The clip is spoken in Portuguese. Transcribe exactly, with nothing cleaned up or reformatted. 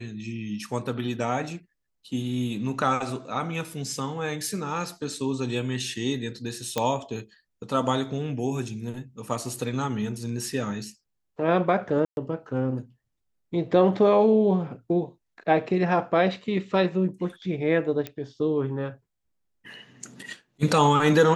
de, de contabilidade, que, no caso, a minha função é ensinar as pessoas ali a mexer dentro desse software. Eu trabalho com onboarding, né? Eu faço os treinamentos iniciais. Ah, bacana, bacana. Então, tu é o, o, aquele rapaz que faz o imposto de renda das pessoas, né? Então, ainda não